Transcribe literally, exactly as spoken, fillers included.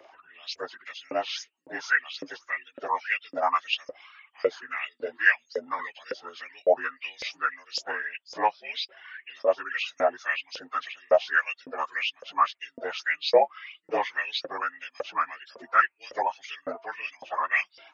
las precipitaciones decenas de central de meteorología tendrán acceso al final del día, aunque no lo parece desde luego. Vientos del noreste flojos y heladas débiles generalizadas más intensas en la sierra, temperaturas máximas en descenso, dos grados se prevén de máxima en Madrid capital, cuatro bajo cero en el puerto de Navarra,